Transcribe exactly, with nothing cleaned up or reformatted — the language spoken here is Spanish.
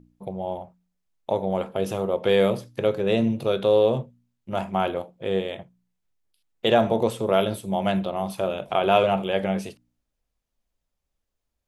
como, o como los países europeos, creo que dentro de todo no es malo. Eh, era un poco surreal en su momento, ¿no? O sea, hablaba de una realidad que no existía.